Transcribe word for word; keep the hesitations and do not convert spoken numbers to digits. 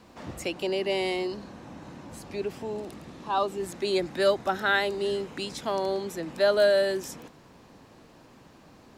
taking it in. It's beautiful houses being built behind me, beach homes and villas.